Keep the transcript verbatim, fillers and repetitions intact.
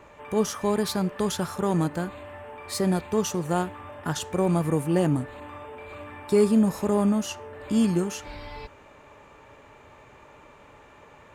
Πώς χώρεσαν τόσα χρώματα σε ένα τόσο δα ασπρόμαυρο βλέμμα και έγινε ο χρόνος ήλιος